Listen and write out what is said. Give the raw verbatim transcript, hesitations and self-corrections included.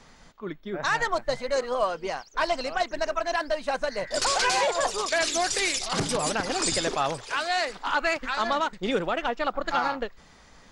അത് മുത്തശ്ശിയുടെ ഒരു ഹോബിയാ, അല്ലെങ്കിൽ ഈ പൈപ്പിന്നൊക്കെ പറഞ്ഞൊരു അന്ധവിശ്വാസമല്ലേ? അവൻ അങ്ങനെ വിളിക്കല്ലേ പാവം. അതെ അതെ അമ്മാവ, ഇനി ഒരുപാട് കാഴ്ചകൾ അപ്പുറത്ത് കാണാനുണ്ട്.